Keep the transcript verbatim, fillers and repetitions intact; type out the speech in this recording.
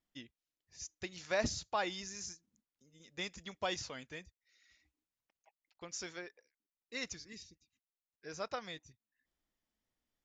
tem diversos países dentro de um país só, entende? Quando você vê. Isso, isso, exatamente.